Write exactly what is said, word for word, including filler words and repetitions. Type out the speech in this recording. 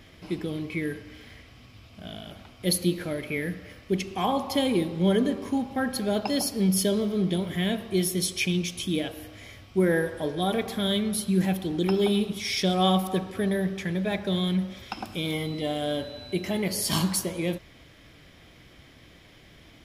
You go into your uh, S D card here, which I'll tell you, one of the cool parts about this, and some of them don't have, is this change T F, where a lot of times you have to literally shut off the printer, turn it back on, and uh, it kind of sucks that you have